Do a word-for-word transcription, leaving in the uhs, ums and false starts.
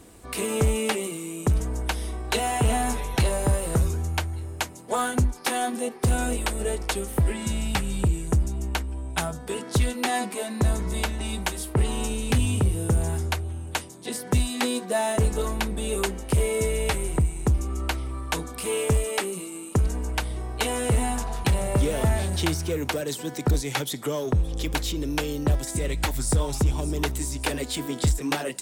Key. Yeah, yeah, yeah, yeah. One time they tell you that you're free, I bet you're not gonna believe it's real. Just believe that it's gonna be okay. Okay. Yeah, yeah, yeah, yeah. Can't scare about it with it cause it helps you grow. Keep it in the main, I was there to cover zone. See how many things you can achieve in just a matter of